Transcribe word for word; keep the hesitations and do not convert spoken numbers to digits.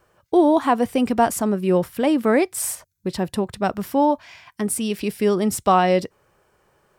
Or have a think about some of your favorites, which I've talked about before, and see if you feel inspired